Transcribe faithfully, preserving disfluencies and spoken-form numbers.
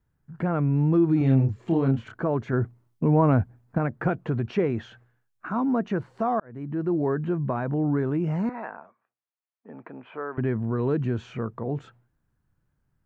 kind of movie-influenced culture, we want to kind of cut to the chase. How much authority do the words of Bible really have in conservative religious circles?